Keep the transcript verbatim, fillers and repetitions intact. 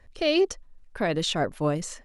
"Kate!" cried a sharp voice.